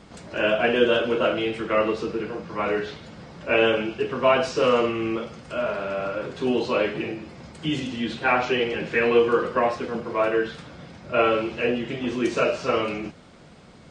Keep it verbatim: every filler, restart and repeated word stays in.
Uh, I know that what that means regardless of the different providers. Um, it provides some uh, tools like in easy-to-use caching and failover across different providers. Um, and you can easily set some